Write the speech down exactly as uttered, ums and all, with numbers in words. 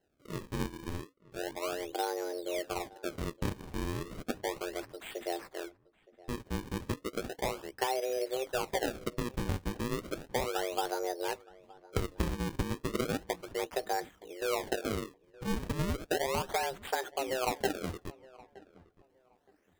Głównymi bronią były walki w roku trzydziestym. Kyrie Irving no i uważam jednak. Mecze też było. Mecze z trzech pobiorów.